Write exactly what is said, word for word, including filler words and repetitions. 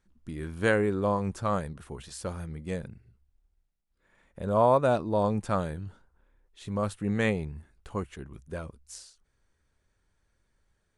be a very long time before she saw him again. And all that long time she must remain tortured with doubts.